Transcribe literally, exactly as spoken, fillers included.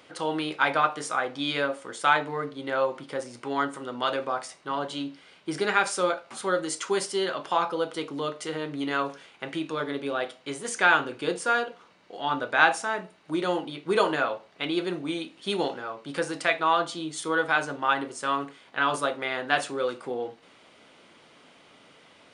told me, I got this idea for Cyborg, you know, because he's born from the Mother Box technology. He's going to have so, sort of this twisted, apocalyptic look to him, you know, and people are going to be like, is this guy on the good side or on the bad side? We don't we don't know, and even we he won't know, because the technology sort of has a mind of its own, and I was like, man, that's really cool.